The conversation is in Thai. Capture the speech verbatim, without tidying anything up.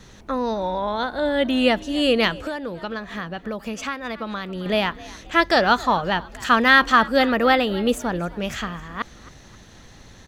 อ๋อเออดีอะพี่เนี่ยเพื่อนหนูกำลังหาแบบโลเคชันอะไรประมาณนี้เลยอะถ้าเกิดว่าขอแบบคราวหน้าพาเพื่อนมาด้วยอะไรอย่างงี้มีส่วนลดไหมคะ